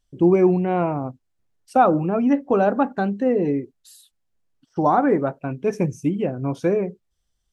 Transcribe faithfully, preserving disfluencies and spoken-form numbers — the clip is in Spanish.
Tuve una, o sea, una vida escolar bastante suave, bastante sencilla, no sé.